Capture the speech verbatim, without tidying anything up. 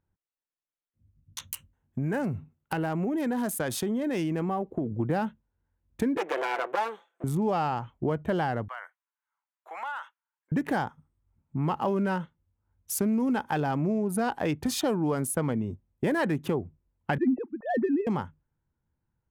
Nan alamu ne na hasashen yanayi na mako guda tun daga Laraba zuwa wata Larabar, kuma duka ma'auna sun nuna alamu za a yi ta shan ruwan sama ne. Yana da kyau a dinga fita da lema.